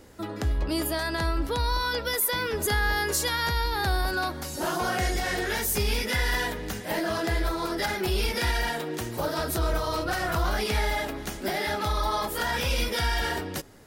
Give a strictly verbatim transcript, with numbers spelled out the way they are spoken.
میزنم پول به سمت انشالله، بهار دل رسیده، هلال نو دمیده، خدا تو رو برای دل ما آفریده.